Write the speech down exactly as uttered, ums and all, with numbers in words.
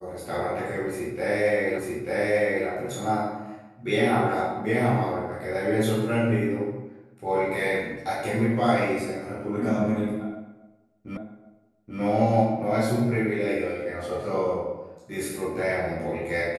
Los restaurantes que visité, visité, la persona bien habla, bien amable, me quedé bien sorprendido porque aquí en mi país, en República Dominicana, no, no es un privilegio el que nosotros disfrutemos porque